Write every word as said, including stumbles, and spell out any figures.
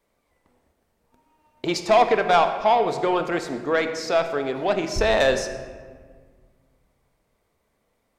He's talking about, Paul was going through some great suffering, and what he says,